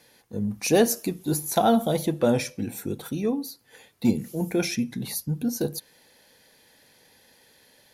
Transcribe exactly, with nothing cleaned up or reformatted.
Im Jazz gibt es zahlreiche Beispiele für Trios, die in unterschiedlichsten Besetzungen.